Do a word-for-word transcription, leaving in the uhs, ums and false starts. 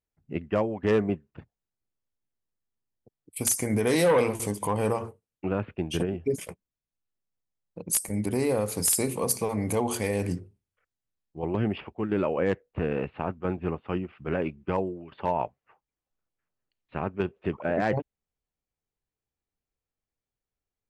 الجو جامد. في اسكندرية ولا في القاهرة؟ لا، عشان اسكندرية. تفهم. اسكندرية في الصيف أصلا جو خيالي. والله مش في كل الأوقات، آه، ساعات بنزل أصيف بلاقي الجو صعب. ساعات بتبقى قاعد.